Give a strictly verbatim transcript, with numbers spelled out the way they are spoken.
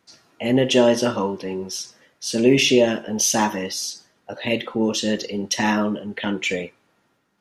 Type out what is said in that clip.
Energizer Holdings, Solutia and Savvis are headquartered in Town and Country.